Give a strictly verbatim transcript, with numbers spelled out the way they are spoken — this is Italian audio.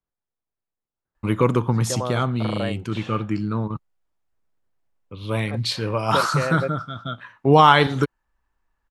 Non ricordo come Si si chiama chiami, tu Ranch. ricordi il nome? Ranch, va. Perché, per- Wild.